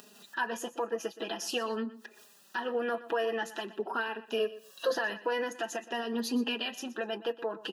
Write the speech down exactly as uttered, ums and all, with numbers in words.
a veces por desesperación. Algunos pueden hasta empujarte, tú sabes, pueden hasta hacerte daño sin querer simplemente porque